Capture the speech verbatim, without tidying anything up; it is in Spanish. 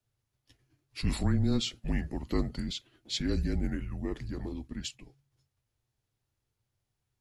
Sus ruinas, muy importantes, se hallan en el lugar llamado Presto.